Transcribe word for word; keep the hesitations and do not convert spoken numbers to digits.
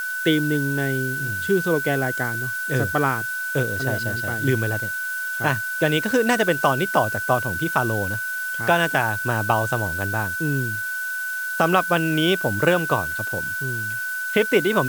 ธีมนึงในชื่อสโลแกนรายการเนาะสัตว์ประหลาดเออใช่ๆๆลืมไปแล้วเนี่ยอ่ะอันนี้ก็คือน่าจะเป็นตอนที่ต่อจากตอนของพี่ฟาโรนะก็น่าจะมาเบาสมองกันบ้างอืมสำหรับวันนี้ผมเริ่มก่อนครับผมคลิปติดที่ผม